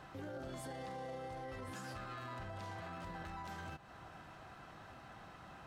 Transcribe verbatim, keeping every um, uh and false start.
Roses.